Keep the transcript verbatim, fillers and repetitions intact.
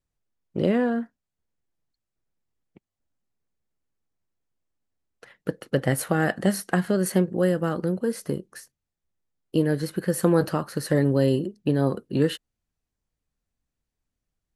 Yeah. But but that's why that's I feel the same way about linguistics. You know, just because someone talks a certain way, you know, you're